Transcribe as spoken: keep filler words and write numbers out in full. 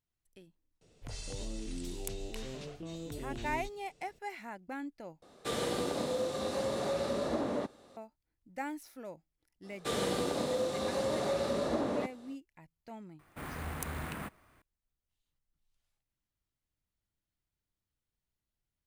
E. Hakae nye eƒe ha gbãtɔ. Dance floor le kple wi atɔ me.